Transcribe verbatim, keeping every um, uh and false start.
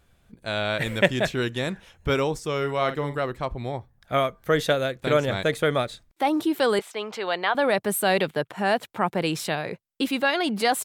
uh, in the future again, but also uh, go and grab a couple more. All right, appreciate that. Good Thanks, on you. Mate. Thanks very much. Thank you for listening to another episode of the Perth Property Show. If you've only just